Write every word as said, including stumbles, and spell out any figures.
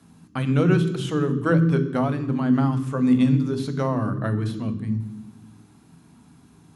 I noticed a sort of grit that got into my mouth from the end of the cigar I was smoking.